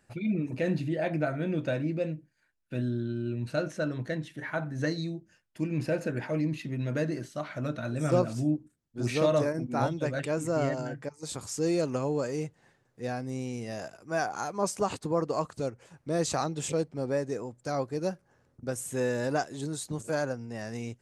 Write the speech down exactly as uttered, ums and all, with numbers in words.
فين ما كانش فيه اجدع منه تقريبا في المسلسل، وما كانش في حد زيه طول المسلسل بيحاول يمشي بالمبادئ الصح اللي هو اتعلمها من بالظبط. ابوه، بالظبط يعني والشرف، انت وان هو ما عندك يبقاش فيه كذا خيانه. كذا شخصية اللي هو ايه يعني، آه، ما- مصلحته برضو اكتر. ماشي عنده شوية مبادئ وبتاع وكده، بس آه، لا جون سنو فعلا يعني